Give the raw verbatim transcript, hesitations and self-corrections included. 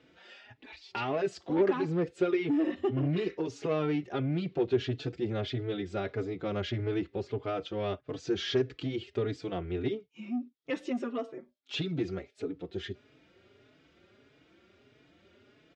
Ale skôr by sme chceli my oslaviť a my potešiť všetkých našich milých zákazníkov a našich milých poslucháčov a proste všetkých, ktorí sú nám milí. Ja s tým súhlasím. Čím by sme chceli potešiť?